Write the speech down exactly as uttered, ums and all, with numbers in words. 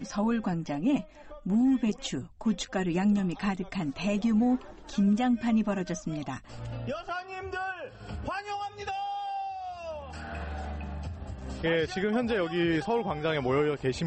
서울광장에 무배추, 고춧가루 양념이 가득한 대규모 김장판이 벌어졌습니다. 여사님들 환영합니다. 예, 지금 현재 여기 서울광장에 모여 계십니다.